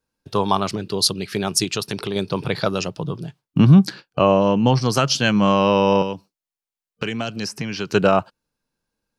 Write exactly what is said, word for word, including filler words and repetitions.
toho manažmentu osobných financií, čo s tým klientom prechádzaš a podobne. Uh-huh. Uh, možno začnem uh, primárne s tým, že teda